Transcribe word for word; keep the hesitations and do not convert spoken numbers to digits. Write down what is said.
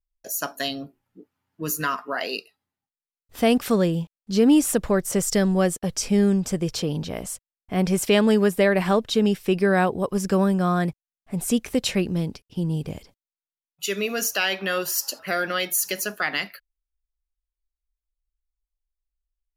something was not right. Thankfully, Jimmy's support system was attuned to the changes, and his family was there to help Jimmy figure out what was going on and seek the treatment he needed. Jimmy was diagnosed paranoid schizophrenic.